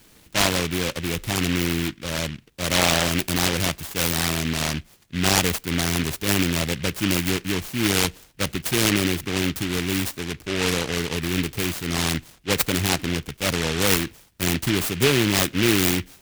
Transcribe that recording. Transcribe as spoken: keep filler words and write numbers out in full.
follow the, the economy uh, at all, and, and I would have to say I am um, modest in my understanding of it. But, you know, you'll, you'll hear that the chairman is going to release the report or, or the indication on what's going to happen with the federal rate. And to a civilian like me,